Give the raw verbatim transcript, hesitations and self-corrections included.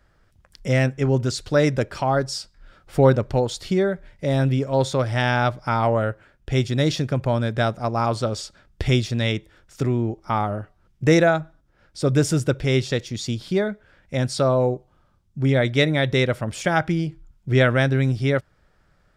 and it will display the cards for the post here. And we also have our pagination component that allows us paginate through our data. So this is the page that you see here. And so we are getting our data from Strapi. We are rendering here.